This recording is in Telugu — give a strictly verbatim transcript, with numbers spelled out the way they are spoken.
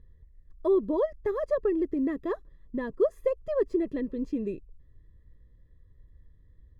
ఓ బౌల్ తాజా పండ్లు తిన్నాక నాకు శక్తి వచ్చినట్లనిపించింది.